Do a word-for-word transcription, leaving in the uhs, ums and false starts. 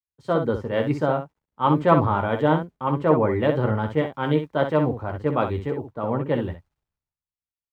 असा दसऱ्या दिसा आमच्या म्हाराजान आमच्या व्हडल्या धरणाचें आनीक ताच्या मुखारचे बागेचें उक्तावण केल्लें.